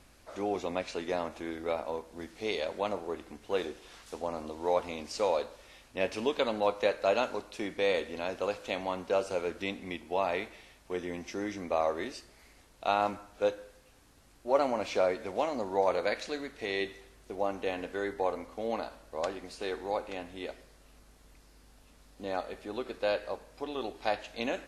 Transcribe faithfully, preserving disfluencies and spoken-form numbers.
doors I'm actually going to uh, repair. One I've already completed, the one on the right-hand side. Now, to look at them like that, they don't look too bad. You know, the left-hand one does have a dent midway where the intrusion bar is. Um, but what I want to show you, the one on the right, I've actually repaired the one down the very bottom corner, right? You can see it right down here. Now, if you look at that, I'll put a little patch in it,